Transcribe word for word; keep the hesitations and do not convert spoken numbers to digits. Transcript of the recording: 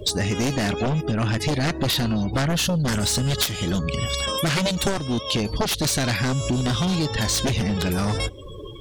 مجتهده در قم به راحتی رد بشن و براشون مراسم چهلم گرفتن و همینطور بود که پشت سر هم دونه های تسبیح انقلاب